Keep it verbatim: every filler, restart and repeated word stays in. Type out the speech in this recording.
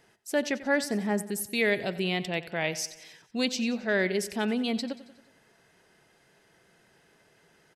Such a person has the spirit of the Antichrist, which you heard is coming into the